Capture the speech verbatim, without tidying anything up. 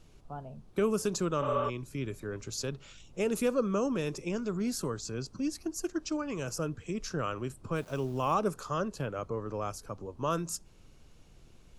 Funny. Go listen to it on our main feed if you're interested. And if you have a moment and the resources, please consider joining us on Patreon. We've put a lot of content up over the last couple of months.